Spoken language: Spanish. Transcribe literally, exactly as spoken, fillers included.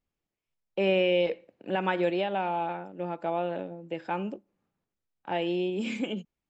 Eh, la mayoría la los acaba dejando ahí